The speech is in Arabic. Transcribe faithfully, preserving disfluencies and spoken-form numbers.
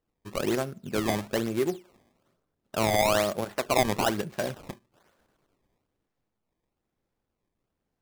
تقريبا ده اللي هنحتاج نجيبه ونحتاج طبعا نتعلم، فاهم؟